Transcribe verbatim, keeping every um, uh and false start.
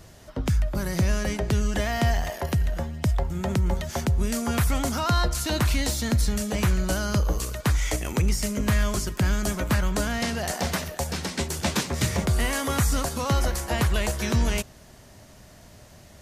Where the hell they do that? Mm. We went from heart to kitchen to making love, and when you see me now, it's a pound or a pat on my back. Am I supposed to act like you ain't?